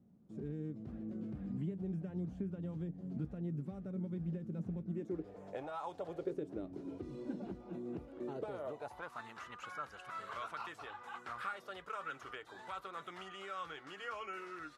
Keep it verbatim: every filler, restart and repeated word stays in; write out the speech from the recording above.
W jednym zdaniu trzyzdaniowy dostanie dwa darmowe bilety na sobotni wieczór na autobus do Piaseczna. Ale to jest druga strefa, nie wiem, czy nie przesadzasz tutaj. No faktycznie. Hajs to nie problem, człowieku. Płacą nam tu miliony, miliony!